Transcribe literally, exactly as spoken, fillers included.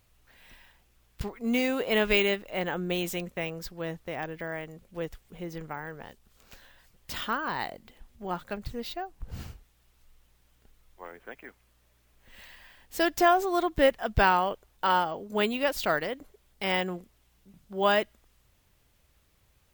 new, innovative, and amazing things with the editor and with his environment. Todd, welcome to the show. Why, thank you. So tell us a little bit about uh, when you got started and what